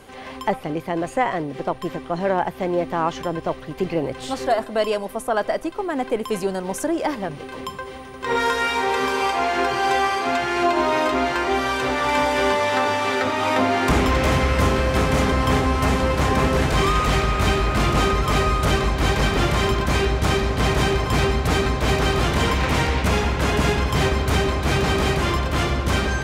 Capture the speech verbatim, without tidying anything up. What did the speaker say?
الثالثة مساء بتوقيت القاهرة، الثانية عشرة بتوقيت جرينتش. نشرة إخبارية مفصلة تأتيكم من التلفزيون المصري، أهلا بكم.